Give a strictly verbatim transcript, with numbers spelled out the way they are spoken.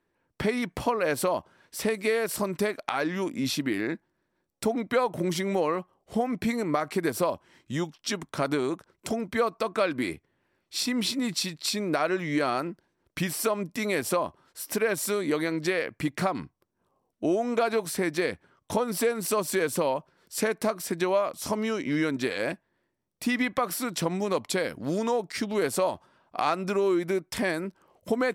페이펄에서 세계의 선택 알유 이십일, 통뼈 공식몰 홈핑 마켓에서 육즙 가득 통뼈 떡갈비, 심신이 지친 나를 위한 빗썸띵에서 스트레스 영양제 비캄, 온가족 세제 컨센서스에서 세탁 세제와 섬유 유연제, 티비 박스 전문 업체 우노 큐브에서 안드로이드 텐 홈의